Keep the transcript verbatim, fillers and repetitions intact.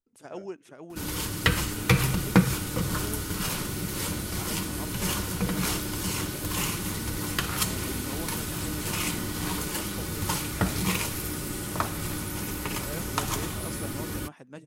في اول في اول اصلا هو كان واحد ماشي